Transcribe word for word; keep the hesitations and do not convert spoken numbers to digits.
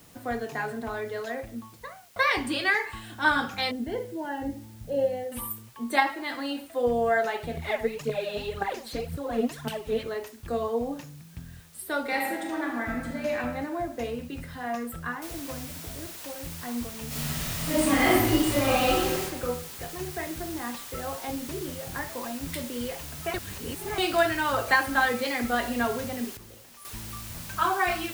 for the thousand dollar dinner. dinner. Um, and this one is definitely for like an everyday, like Chick-fil-A, Target. Let's go. So guess which one I'm wearing today? I'm gonna wear Babe because I am going to the airport. I'm going to Tennessee today to go pick up my friend from Nashville, and we are going to be family. We ain't going to no thousand dollar dinner, but you know we're gonna be there. All right, you.